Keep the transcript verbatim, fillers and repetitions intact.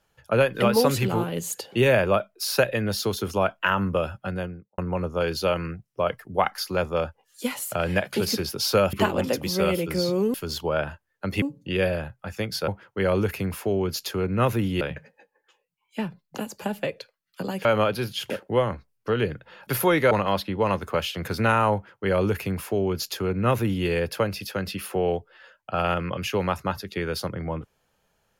I don't like some people. Yeah, like set in a sort of like amber, and then on one of those um like wax leather yes uh, necklaces could, that surf people want to be really surfers cool. surfers wear. And people, yeah, I think so. We are looking forward to another year. Yeah, that's perfect. I like um, it. I just, wow, brilliant. Before you go, I want to ask you one other question, because now we are looking forward to another year, twenty twenty-four. Um, I'm sure mathematically there's something wonderful.